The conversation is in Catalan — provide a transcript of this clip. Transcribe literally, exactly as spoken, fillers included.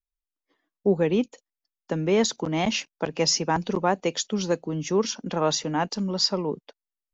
Ugarit també es coneix perquè s'hi van trobar textos de conjurs relacionats amb la salut.